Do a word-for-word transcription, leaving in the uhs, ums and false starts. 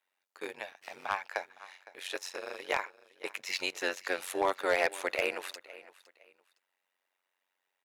kunnen en maken. Dus dat, uh, ja, ik, het is niet dat ik een voorkeur heb voor het een of het een.